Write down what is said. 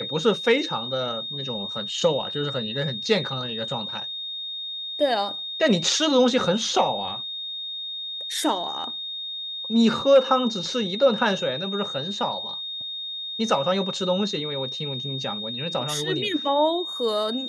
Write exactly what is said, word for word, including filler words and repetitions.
也不是非常的那种很瘦啊，就是很一个很健康的一个状态。对啊，但你吃的东西很少啊，少啊。你喝汤只吃一顿碳水，那不是很少吗？你早上又不吃东西，因为我听我听你讲过，你说早上如果你吃面包和